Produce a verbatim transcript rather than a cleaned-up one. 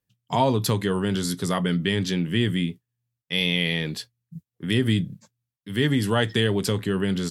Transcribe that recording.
all of Tokyo Revengers because I've been binging Vivy, and Vivy, Vivy's right there with Tokyo Revengers